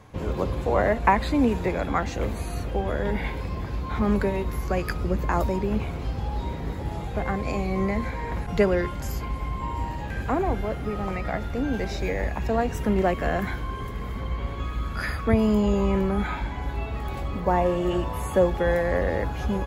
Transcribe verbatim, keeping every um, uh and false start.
Look for, I actually need to go to Marshall's or Home Goods, like without baby. But I'm in Dillard's. I don't know what we're gonna make our theme this year. I feel like it's gonna be like a cream, white, silver, pink